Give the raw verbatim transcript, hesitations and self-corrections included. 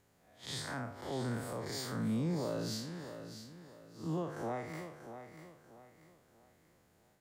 old enough for me was look like